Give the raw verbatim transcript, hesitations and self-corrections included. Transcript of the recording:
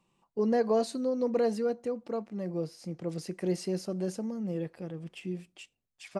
O negócio no, no Brasil é ter o próprio negócio, assim, pra você crescer é só dessa maneira, cara. Eu vou te, te, te